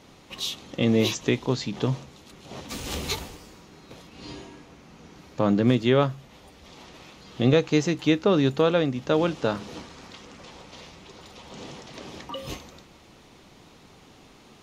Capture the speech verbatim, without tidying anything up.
en este cosito. ¿Para dónde me lleva? Venga, quédese quieto, dio toda la bendita vuelta.